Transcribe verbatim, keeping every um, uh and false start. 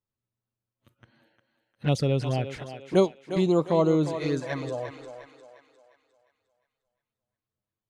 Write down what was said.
And also, there was a lot of trust. Nope, beating the Ricardos is Amazon.